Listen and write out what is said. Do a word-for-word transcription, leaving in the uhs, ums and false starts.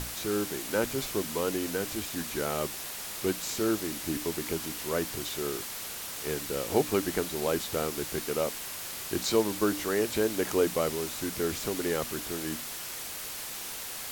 serving, not just for money, not just your job, but serving people because it's right to serve. And uh, hopefully it becomes a lifestyle and they pick it up. At Silver Birch Ranch and Nicolet Bible Institute, there are so many opportunities